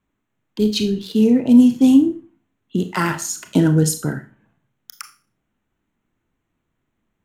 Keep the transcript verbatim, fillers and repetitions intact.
Did you hear anything? He asked in a whisper.